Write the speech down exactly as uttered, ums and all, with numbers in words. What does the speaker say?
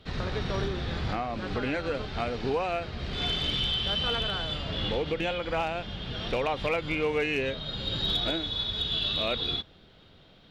सड़कें चौड़ी हुई हैं। हाँ बढ़िया से हुआ है। कैसा लग रहा है? बहुत बढ़िया लग रहा है। चौड़ा सड़क भी हो गई है, है? और